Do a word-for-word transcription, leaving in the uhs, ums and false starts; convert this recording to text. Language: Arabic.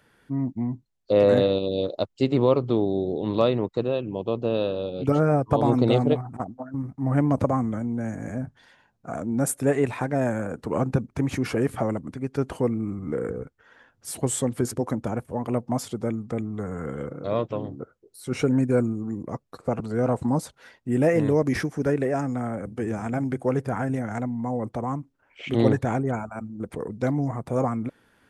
م- م. تمام. آه، ابتدي برضو اونلاين وكده الموضوع ده. شايف ده إن هو طبعا ممكن ده يفرق. مه- مهم- مهمة طبعا، لأن الناس تلاقي الحاجة تبقى أنت بتمشي وشايفها، ولما تيجي تدخل خصوصا فيسبوك، أنت عارف أغلب مصر ده ال- ده ال- اه طبعا. ال- السوشيال ميديا الأكثر زيارة في مصر. يلاقي اللي مم. هو بيشوفه ده، يلاقيه على إعلان بكواليتي عالية، إعلان ممول طبعا، مم. بكواليتي عالية على اللي قدامه. طبعا